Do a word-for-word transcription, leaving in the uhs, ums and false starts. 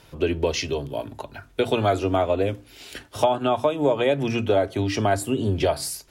داری باشید عنوان میکنم. بخونیم از رو مقاله. خواه ناخواه این واقعیت وجود دارد که هوش مصنوعی اینجاست.